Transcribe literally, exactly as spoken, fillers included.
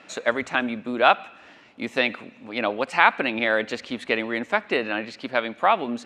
So every time you boot up, you think, you know, what's happening here? It just keeps getting reinfected, and I just keep having problems.